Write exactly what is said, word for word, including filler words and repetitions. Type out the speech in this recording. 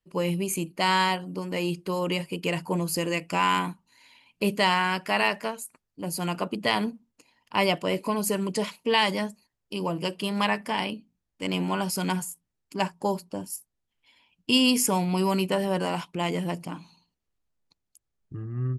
puedes visitar, donde hay historias que quieras conocer de acá. Está Caracas, la zona capital. Allá puedes conocer muchas playas, igual que aquí en Maracay. Tenemos las zonas, las costas, y son muy bonitas de verdad las playas de acá.